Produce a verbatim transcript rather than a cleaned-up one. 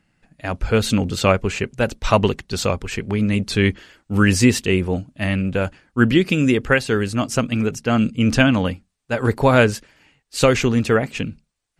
our personal discipleship. That's public discipleship. We need to resist evil, and uh, rebuking the oppressor is not something that's done internally. That requires social interaction.